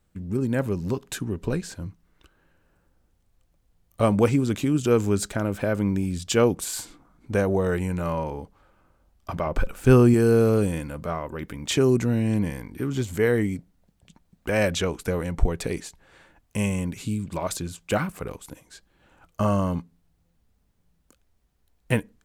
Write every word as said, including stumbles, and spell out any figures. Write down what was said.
you really never looked to replace him. Um, what he was accused of was kind of having these jokes that were, you know, about pedophilia and about raping children. And it was just very bad jokes that were in poor taste. And he lost his job for those things. Um, and